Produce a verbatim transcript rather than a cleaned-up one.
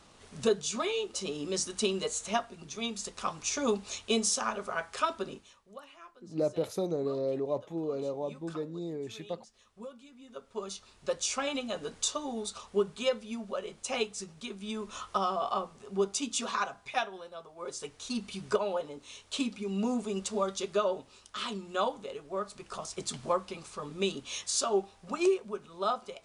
The dream team is the team that's helping dreams to come true inside of our company. What happens La personne, elle, elle aura beau, elle aura beau gagner, je sais pas. We'll give you the push, the training and the tools will give you what it takes and give you, uh, uh, will teach you how to pedal, in other words, to keep you going and keep you moving towards your goal. I know that it works because it's working for me. So we would love to